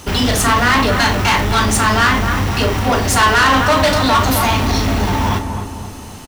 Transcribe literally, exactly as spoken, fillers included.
ดีกับซาร่าเดี๋ยวแบบแอบงอนซาร่าเดี๋ยวบ่นซาร่าแล้วก็ไปทะเลาะกับแฟน